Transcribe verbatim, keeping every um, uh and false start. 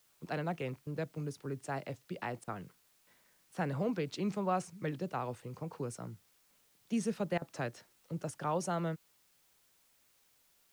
und einen Agenten der Bundespolizei F B I zahlen. Seine Homepage Infowars meldete daraufhin Konkurs an. Diese Verderbtheit und das Grausame